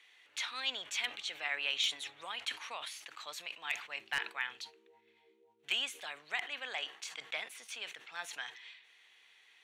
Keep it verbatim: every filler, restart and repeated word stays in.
Tiny temperature variations right across the cosmic microwave background. These directly relate to the density of the plasma